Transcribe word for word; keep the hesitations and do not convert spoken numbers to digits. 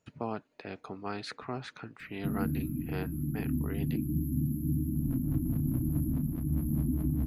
sport that combines cross-country running and mat reading.